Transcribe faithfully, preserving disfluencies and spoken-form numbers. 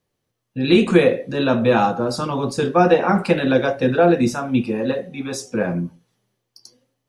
Reliquie della beata sono conservate anche nella cattedrale di San Michele di Veszprém.